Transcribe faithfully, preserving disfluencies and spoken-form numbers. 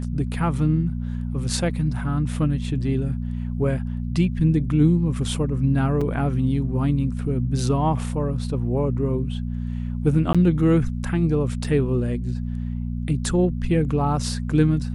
the cavern of a second-hand furniture dealer, where, deep in the gloom of a sort of narrow avenue winding through a bizarre forest of wardrobes, with an undergrowth tangle of table legs, a tall pier glass glimmered